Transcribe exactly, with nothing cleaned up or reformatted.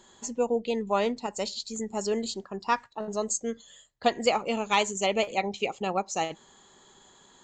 Reisebüro gehen wollen, tatsächlich diesen persönlichen Kontakt. Ansonsten könnten Sie auch Ihre Reise selber irgendwie auf einer Website